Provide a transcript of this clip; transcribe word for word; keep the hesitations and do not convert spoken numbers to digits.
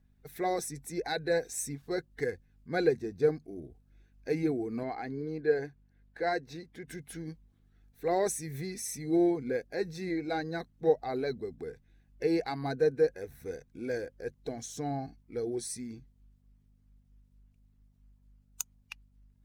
flawɔsiti aɖe si ƒe ke mele dzedzem o eye wònɔ anyi ɖe kea dzi tututu. Flawɔsi vi siwo le edzi la nyakpɔ ale gbegbe eye amadede eve le etɔ̃ sɔŋ le wo si.